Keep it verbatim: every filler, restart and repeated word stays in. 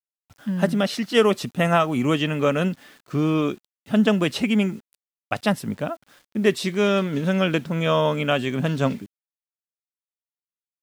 음. 하지만 실제로 집행하고 이루어지는 거는 그 현 정부의 책임이 맞지 않습니까? 근데 지금 윤석열 대통령이나 지금 현 정